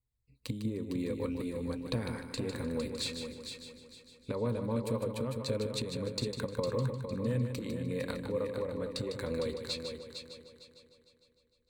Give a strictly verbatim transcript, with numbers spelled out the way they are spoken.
ki yer wiye olingo matar tye ka ngwec. Lawala ma ocwak ocwak calo ceng ma tye ka poto nen ki inge agura agura ma tye ka ngwec.